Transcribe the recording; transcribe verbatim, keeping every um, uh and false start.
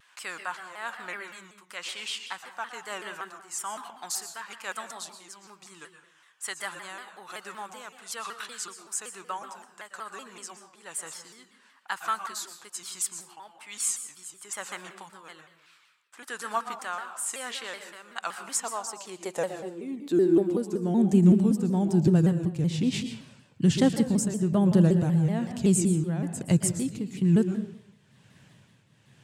que Barrière Marilyn Pukacic a fait parler d'elle le vingt-deux décembre en se barricadant dans une maison mobile. Cette dernière aurait demandé à plusieurs reprises au conseil de bande d'accorder une maison mobile à sa fille afin que son petit-fils mourant puisse visiter sa famille pour Noël. Plus de deux mois plus tard, C H R F M a voulu savoir ce qui était advenu de nombreuses demandes et nombreuses demandes de Mme Pukacic. Le chef du conseil de bande de la Barrière, Casey Wright, explique qu'une